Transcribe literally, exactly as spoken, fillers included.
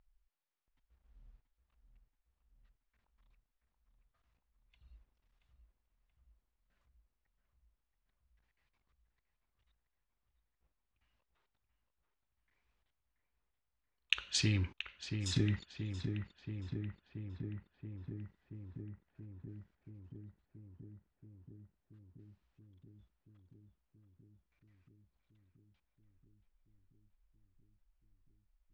Sì, sì, sì, sì, sì, sì, sì, sì, sì, sì, sì, sì,